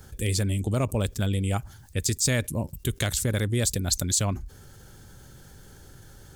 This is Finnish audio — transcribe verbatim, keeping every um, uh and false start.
Et ei se niin kuin veropoliittinen linja. Että sitten se, että tykkääkö Federin viestinnästä, niin se on